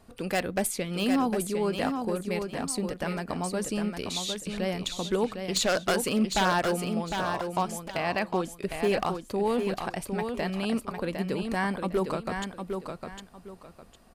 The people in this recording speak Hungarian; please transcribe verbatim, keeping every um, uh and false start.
Tudtunk erről beszélni néha, erről hogy jó, de akkor miért nem szüntetem meg a magazint, és, és legyen csak a blog. És az én párom mondta azt erre, hogy ő fél attól, hogyha ezt megtenném, akkor egy idő után a bloggal kapcsolatban.